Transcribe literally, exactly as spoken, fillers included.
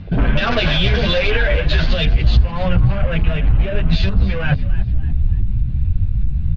Now, like years later, it's just like it's falling apart. Like like the other, she looked at me last.